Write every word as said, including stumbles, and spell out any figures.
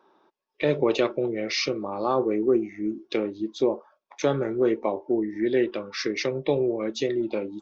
该国家公园是马拉维位于的一座专门为保护鱼类等水生动物而建立的一